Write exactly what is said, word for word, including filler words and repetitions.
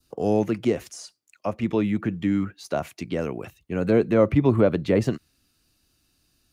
all the gifts of people you could do stuff together with. You know, there there are people who have adjacent